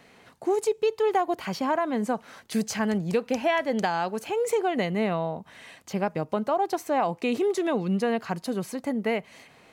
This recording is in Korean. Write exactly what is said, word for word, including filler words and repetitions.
굳이 삐뚤다고 다시 하라면서 주차는 이렇게 해야 된다고 생색을 내네요. 제가 몇 번 떨어졌어야 어깨에 힘주며 운전을 가르쳐줬을 텐데